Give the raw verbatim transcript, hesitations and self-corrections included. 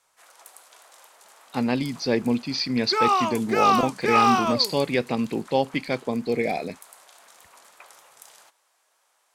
Analizza i moltissimi aspetti dell'uomo creando una storia tanto utopica quanto reale.